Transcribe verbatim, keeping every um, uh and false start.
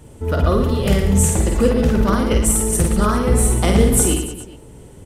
For O E Ms, equipment providers, suppliers, M N C.